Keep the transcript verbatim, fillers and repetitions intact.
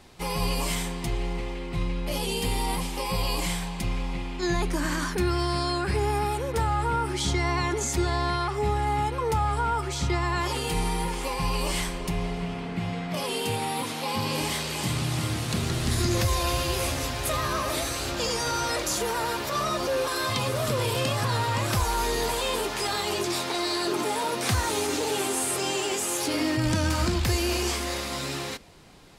Like a roaring ocean, slow in motion. Lay down your troubled mind. We are only kind and will kindly cease to be.